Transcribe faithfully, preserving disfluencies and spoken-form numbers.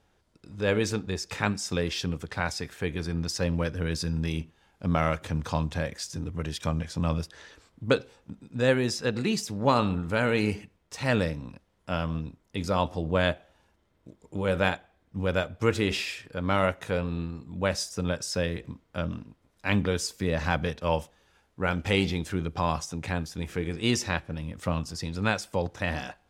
there isn't this cancellation of the classic figures in the same way there is in the American context, in the British context and others. But there is at least one very telling um, example where where that where that British, American, Western, let's say, um, Anglosphere habit of rampaging through the past and cancelling figures is happening in France, it seems, and that's Voltaire.